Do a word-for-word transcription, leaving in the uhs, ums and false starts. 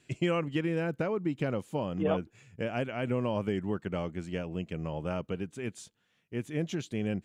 You know what I'm getting at? That would be kind of fun, yep. but I, I don't know how they'd work it out because you got Lincoln and all that. But it's it's it's interesting, and